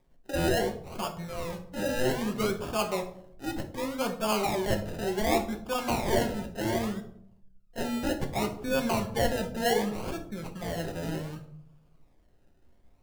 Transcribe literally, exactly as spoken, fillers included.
I feel my better brain sickness now.